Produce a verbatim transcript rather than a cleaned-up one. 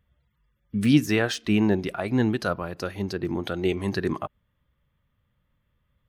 Wie sehr stehen denn die eigenen Mitarbeiter hinter dem Unternehmen, hinter dem